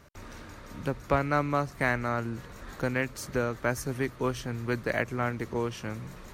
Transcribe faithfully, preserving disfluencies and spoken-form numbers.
The Panama Canal connects the Pacific Ocean with the Atlantic Ocean.